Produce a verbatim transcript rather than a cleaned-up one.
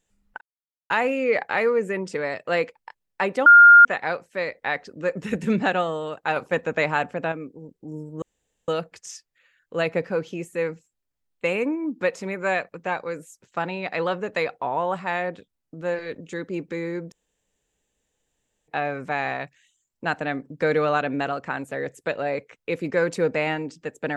I I was into it. Like, I don't the outfit actually the, the metal outfit that they had for them looked like a cohesive thing, but to me that that was funny. I love that they all had the droopy boobs of uh not that I go to a lot of metal concerts, but like if you go to a band that's been